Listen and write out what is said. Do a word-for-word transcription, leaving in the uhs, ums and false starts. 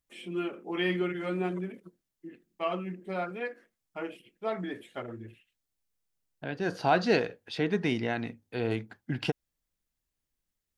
akışını oraya göre yönlendirip bazı ülkelerde karışıklıklar bile çıkarabilir. Evet evet, sadece şeyde değil yani e, ülke